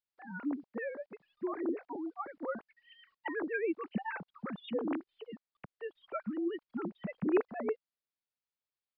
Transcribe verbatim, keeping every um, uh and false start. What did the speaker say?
Questions. Is struggling with some technique.